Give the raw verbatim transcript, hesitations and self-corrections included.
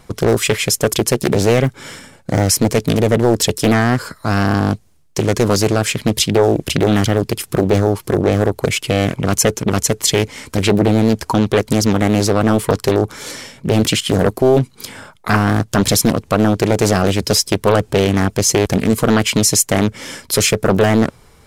titulu všech tři sta třicet Desir. Jsme teď někde ve dvou třetinách a tyhle ty vozidla všechny přijdou, přijdou na řadu teď v průběhu, v průběhu roku ještě dvacet dvacet tři, takže budeme mít kompletně zmodernizovanou flotilu během příštího roku. A tam přesně odpadnou tyhle ty záležitosti, polepy, nápisy, ten informační systém, což je problém